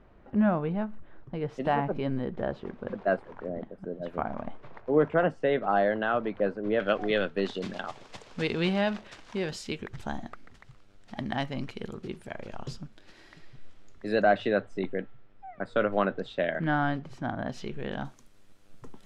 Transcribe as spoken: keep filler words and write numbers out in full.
No, we have like a stack a, in the desert, but the desert, right? That's the desert. Far away. But we're trying to save iron now because we have a we have a vision now. We we have we have a secret plan, and I think it'll be very awesome. Is it actually that secret? I sort of wanted to share. No, it's not that secret at all.